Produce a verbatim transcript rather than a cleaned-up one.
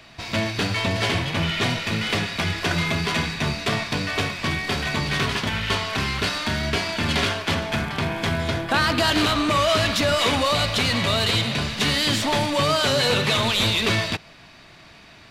I got my mojo working, but it just won't work on you.